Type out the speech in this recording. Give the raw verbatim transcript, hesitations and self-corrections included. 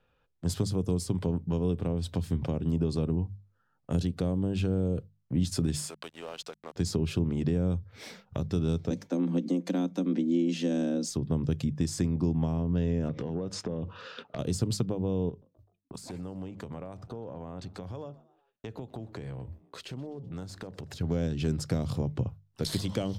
My jsme se o toho bavili právě s Puffym pár dní dozadu a říkáme, že víš co, když se podíváš tak na ty social media a teda, tak tam hodněkrát tam vidíš, že jsou tam taky ty single mámy a tohleto. A i jsem se bavil s jednou mojí kamarádkou a ona říkala, hele, jako koukej, jo, k čemu dneska potřebuje ženská chlapa? Tak říkám,